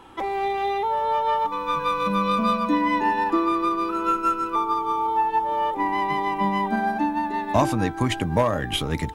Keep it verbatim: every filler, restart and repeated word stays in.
Often they pushed a barge so they could